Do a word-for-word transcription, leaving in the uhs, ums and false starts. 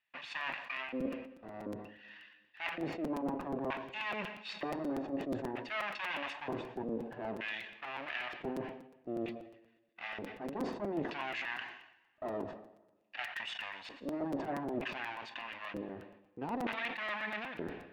soft and happy to see Mama Cobra and starting my functions on the territory, and of course didn't have a home after the, um, I guess from the closure of Actor Studies. It's not entirely clear what's going on there. Not a great time in the winter.